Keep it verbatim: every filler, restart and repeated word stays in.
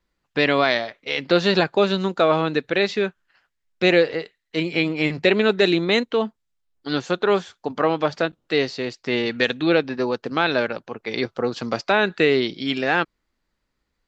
Pero vaya, entonces las cosas nunca bajan de precio, pero eh, en, en, en términos de alimento, nosotros compramos bastantes este, verduras desde Guatemala, ¿verdad? Porque ellos producen bastante y, y le dan.